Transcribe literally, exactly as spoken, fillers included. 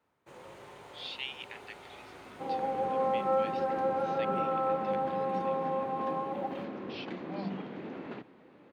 She and a cousin toured the Midwest singing and her concert was an open show.